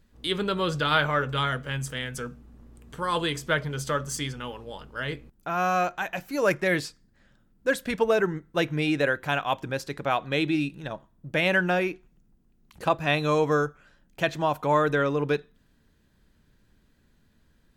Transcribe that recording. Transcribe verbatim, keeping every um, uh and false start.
even the most diehard of diehard Pens fans are probably expecting to start the season oh and one, right? Uh, I, I feel like there's there's people that are like me that are kind of optimistic about maybe, you know, banner night, cup hangover, catch them off guard. They're a little bit